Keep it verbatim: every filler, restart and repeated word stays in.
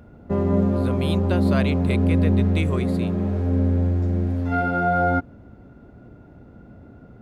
ਜ਼ਮੀਨ ਤਾਂ ਸਾਰੀ ਠੇਕੇ ਤੇ ਦਿੱਤੀ ਹੋਈ ਸੀ.